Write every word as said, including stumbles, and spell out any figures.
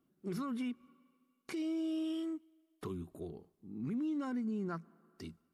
そのうち、キーンという、こう、耳鳴りになっていっ